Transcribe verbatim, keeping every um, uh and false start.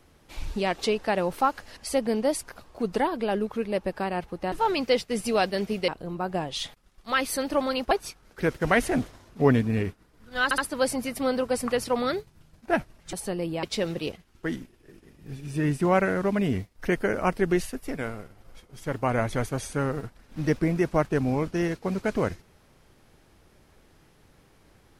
Iar cei care o fac se gândesc cu drag la lucrurile pe care ar putea. Vă amintește ziua de întâi de în bagaj? Mai sunt românii păți? Cred că mai sunt unii din ei. Dumneavoastră vă simțiți mândru că sunteți român? Da. Să le ia decembrie. Păi, ziua României. Cred că ar trebui să țină sărbarea aceasta, să depinde foarte mult de conducători.